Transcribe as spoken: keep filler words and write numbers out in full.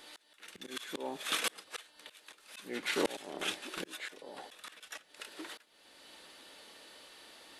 neutral, neutral, neutral.